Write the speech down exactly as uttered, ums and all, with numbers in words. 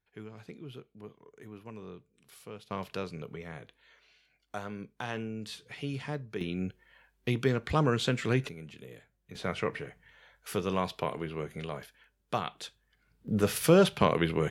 who I think it was a, he was one of the first half dozen that we had, um, and he had been he'd been a plumber and central heating engineer in South Shropshire for the last part of his working life, but the first part of his working